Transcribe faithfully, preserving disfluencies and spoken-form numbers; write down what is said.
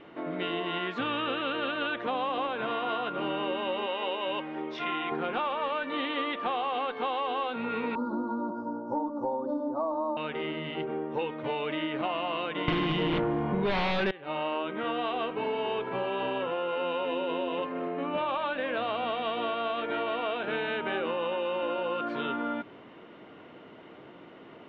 自らの力に立たん誇りあり誇りあり我らが母校我らがエベオツ